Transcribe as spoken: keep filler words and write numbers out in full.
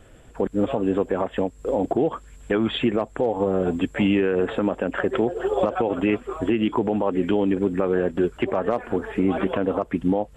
pour l'ensemble des opérations en cours. Il y a aussi l'apport euh, depuis euh, ce matin très tôt, l'apport des hélicos bombardiers d'eau au niveau de la de Tipada pour essayer d'éteindre rapidement